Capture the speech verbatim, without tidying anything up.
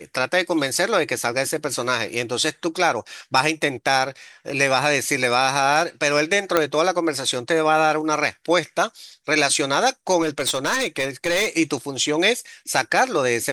trata de convencerlo de que salga ese personaje. Y entonces tú, claro, vas a intentar, le vas a decir, le vas a dar, pero él dentro de toda la conversación te va a dar una respuesta relacionada con el personaje que él cree y tu función es sacarlo de ese